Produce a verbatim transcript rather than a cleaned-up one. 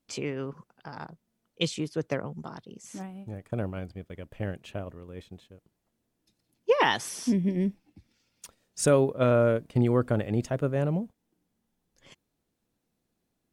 to uh, issues with their own bodies. Right. Yeah, it kind of reminds me of like a parent-child relationship. Yes. Mm-hmm. So uh, can you work on any type of animal?